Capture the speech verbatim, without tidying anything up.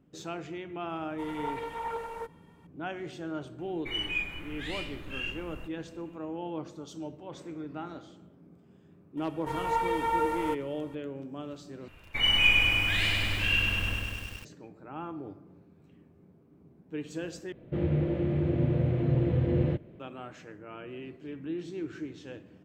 sažima i najviše nas budi i vodi kroz život jeste upravo ovo što smo postigli danas na božanskoj liturgiji ovdje u manastiru u hramu pri cesti našega i približivši se